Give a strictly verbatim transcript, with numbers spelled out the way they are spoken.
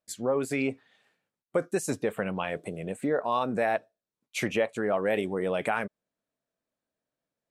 rosy. But this is different in my opinion. If you're on that trajectory already where you're like, I'm